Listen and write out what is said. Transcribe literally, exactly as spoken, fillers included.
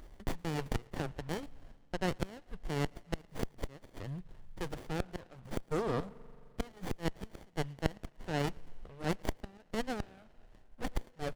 to be a bit company, but I am prepared to make a suggestion to the founder of the school. It is that he should invent a place right there in around which is more